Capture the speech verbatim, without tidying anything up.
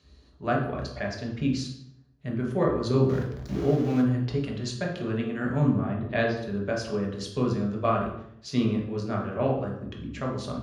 likewise passed in peace, and before it was over the old woman had taken to speculating in her own mind as to the best way of disposing of the body, seeing it was not at all likely to be troublesome.